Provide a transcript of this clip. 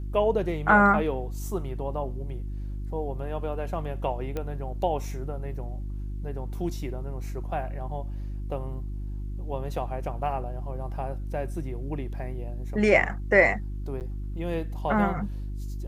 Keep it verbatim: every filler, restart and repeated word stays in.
高的这一面它有四米多到五米，说我们要不要在上面搞一个那种抱石的那种那种凸起的那种石块，然后等我们小孩长大了，然后让他在自己屋里攀岩什么的。练，对对，因为好像、